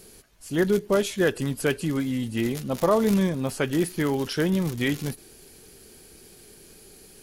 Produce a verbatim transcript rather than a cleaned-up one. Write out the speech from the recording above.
Следует поощрять инициативы и идеи, направленные на содействие улучшениям в деятельности